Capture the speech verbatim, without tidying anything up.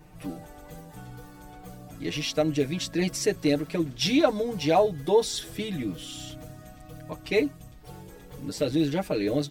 E a gente está no dia vinte e três de setembro, que é o Dia Mundial dos Filhos. Ok? Nos Estados Unidos, eu já falei, onze